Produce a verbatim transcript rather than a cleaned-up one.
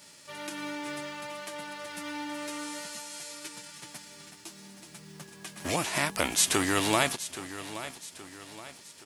What happens to your life? To your life? To your life?